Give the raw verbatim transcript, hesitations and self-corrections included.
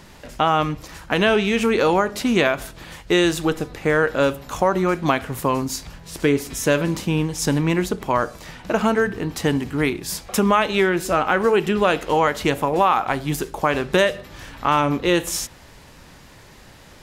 Um, I know usually O R T F is with a pair of cardioid microphones spaced seventeen centimeters apart at one hundred ten degrees. To my ears, uh, I really do like O R T F a lot. I use it quite a bit. Um, it's